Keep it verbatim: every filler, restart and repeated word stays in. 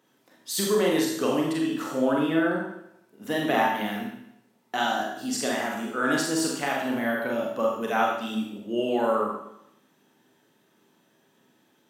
Superman is going to be cornier than Batman. Uh, he's going to have the earnestness of Captain America, but without the war